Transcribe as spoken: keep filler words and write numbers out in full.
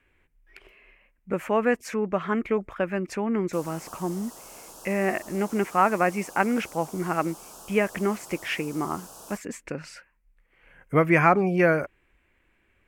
Bevor wir zu Behandlung, Prävention und sowas kommen, äh, noch eine Frage, weil Sie es angesprochen haben. Diagnostikschema, was ist das? Aber wir haben hier